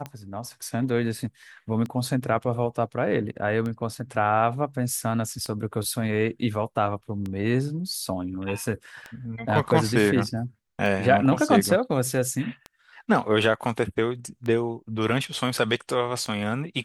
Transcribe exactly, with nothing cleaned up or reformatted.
falei, nossa, que sonho doido, assim, vou me concentrar para voltar para ele. Aí eu me concentrava pensando assim sobre o que eu sonhei e voltava para o mesmo sonho. Essa é Nunca uma coisa consigo. difícil, né? É, Já não nunca consigo. aconteceu com você assim? Não, eu já aconteceu de eu, durante o sonho, saber que estava sonhando e